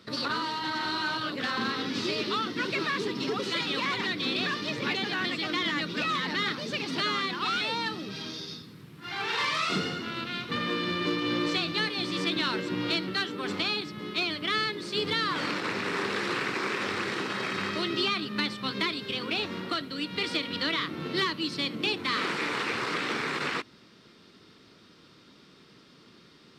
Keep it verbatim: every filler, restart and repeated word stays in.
Oh, grazie. Oh, però che passa aquí? No sé, Chiara. Però qui se queda dona que anarà, Chiara. Qui se aquesta dona? Senyores i senyors, amb tots vostès, el Gran Sidral. Un diari per escoltar i creure, conduït per servidora, la Vicenteta.